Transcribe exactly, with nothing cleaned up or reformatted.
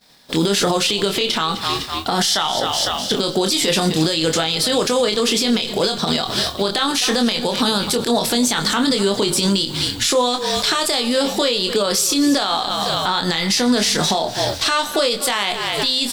读的时候是一个非常呃少这个国际学生读的一个专业，所以我周围都是一些美国的朋友。我当时的美国朋友就跟我分享他们的约会经历，说他在约会一个新的呃男生的时候，他会在第一